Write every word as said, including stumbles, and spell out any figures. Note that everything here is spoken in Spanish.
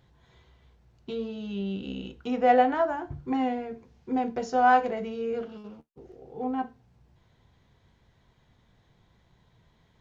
Y, y de la nada me, me empezó a agredir una